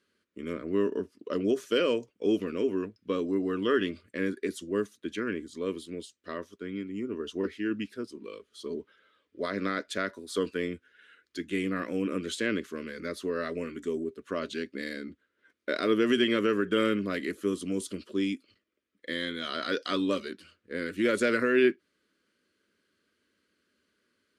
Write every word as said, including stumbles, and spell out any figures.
You know, and we're and we'll fail over and over, but we're we're learning, and it, it's worth the journey because love is the most powerful thing in the universe. We're here because of love, so why not tackle something to gain our own understanding from it? And that's where I wanted to go with the project. And out of everything I've ever done, like it feels the most complete, and I I love it. And if you guys haven't heard it,